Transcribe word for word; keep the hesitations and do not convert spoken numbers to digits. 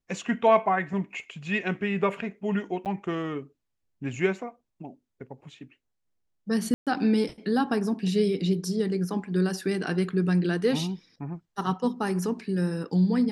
Est-ce que toi, par exemple, tu te dis un pays d'Afrique pollue autant que les U S A? Non, c'est pas possible. Ben, c'est ça. Mais là, par exemple, j'ai j'ai dit l'exemple de la Suède avec le Bangladesh Mhm, mhm, par rapport, par exemple, euh, aux moyens.